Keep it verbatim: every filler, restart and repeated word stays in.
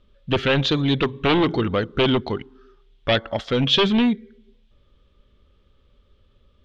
defensively तो बिल्कुल भाई बिल्कुल, बट ऑफेंसिवली